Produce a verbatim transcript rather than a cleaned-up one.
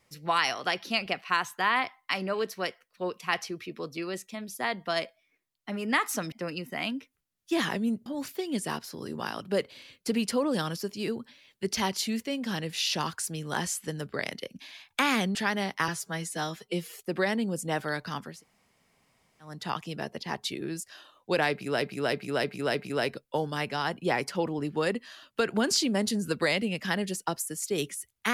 is wild. I can't get past that. I know it's what, quote, tattoo people do, as Kim said, but I mean, that's some, don't you think? Yeah, I mean, the whole thing is absolutely wild. But to be totally honest with you, the tattoo thing kind of shocks me less than the branding. And trying to ask myself, if the branding was never a conversation and talking about the tattoos, would I be like, be like, be like, be like, be like, oh my God, yeah, I totally would. But once she mentions the branding, it kind of just ups the stakes.